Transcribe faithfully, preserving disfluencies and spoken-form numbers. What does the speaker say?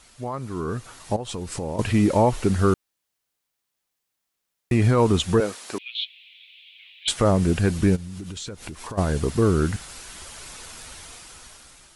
Wanderer also thought he often heard. He held his breath till he found it had been the deceptive cry of a bird.